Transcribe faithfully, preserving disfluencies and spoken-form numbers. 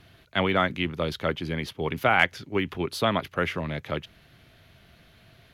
and we don't give those coaches any support. In fact, we put so much pressure on our coaches.